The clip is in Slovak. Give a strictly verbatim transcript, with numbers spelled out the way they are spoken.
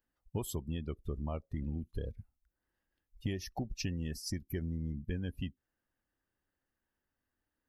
osobne doktor Martin Luther. Tiež kupčenie s cirkevnými benefitmi